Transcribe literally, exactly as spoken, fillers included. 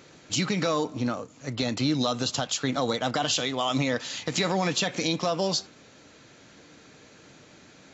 You can go, you know, again, do you love this touchscreen? Oh, wait, I've got to show you while I'm here. If you ever want to check the ink levels,